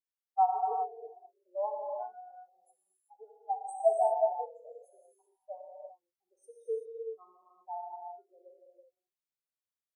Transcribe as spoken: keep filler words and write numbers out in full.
validating long-term purpose, and reflects a rather good choices and the situation economic environment we live in.